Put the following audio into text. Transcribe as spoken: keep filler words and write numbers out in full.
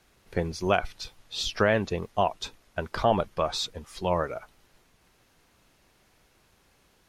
Pins left, stranding Ott and Comet Bus in Florida.